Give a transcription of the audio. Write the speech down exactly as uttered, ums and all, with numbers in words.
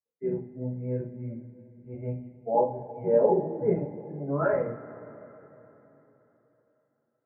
ter um funil de, de gente pobre, fiel, mesmo, não é?